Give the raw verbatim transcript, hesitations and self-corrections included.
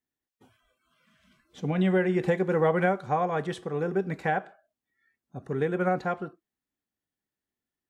So when you're ready, you take a bit of rubbing alcohol. I just put a little bit in the cap. I put a little bit on top of